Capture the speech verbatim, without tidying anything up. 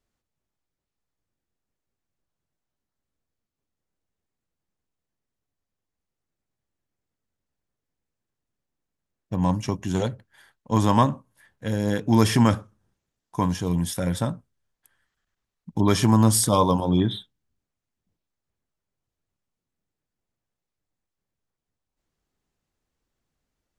Tamam, çok güzel. O zaman e, ulaşımı konuşalım istersen. Ulaşımı nasıl sağlamalıyız?